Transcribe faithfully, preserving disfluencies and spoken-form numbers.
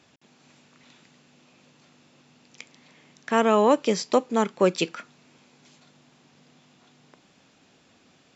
караоке стоп наркотик